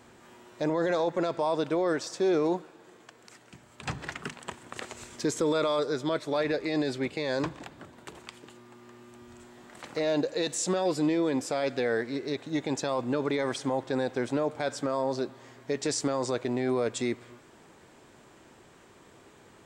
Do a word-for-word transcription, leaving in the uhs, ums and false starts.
And we're going to open up all the doors too, just to let all, as much light in as we can. And it smells new inside there. You, it, you can tell nobody ever smoked in it. There's no pet smells. It, it just smells like a new uh, Jeep.